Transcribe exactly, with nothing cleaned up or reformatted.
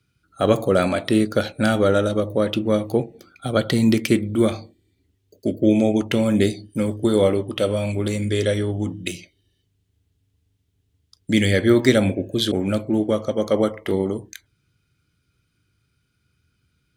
abakola amateeka n'abalala bakwatibwako abatendekeddwa ku kukuuma obutonde n'okwewala okutabangula embeera y'obudde. Bino yabyogera mu kukuza olunaku lw'Obwakabaka bwa Tooro